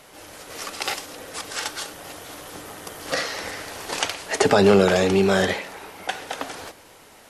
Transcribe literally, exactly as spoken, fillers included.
Este pañuelo era de mi madre.